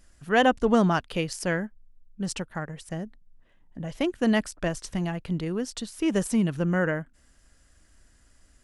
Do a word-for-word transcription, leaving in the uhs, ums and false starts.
"I've read up the Wilmot case, sir," Mister Carter said, "and I think the next best thing I can do is to see the scene of the murder."